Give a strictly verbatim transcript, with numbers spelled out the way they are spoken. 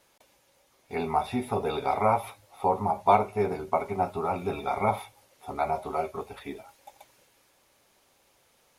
El macizo del Garraf forma parte del Parque Natural del Garraf, zona natural protegida.